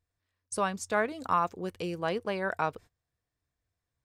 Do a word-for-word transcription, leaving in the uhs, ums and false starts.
So I'm starting off with a light layer of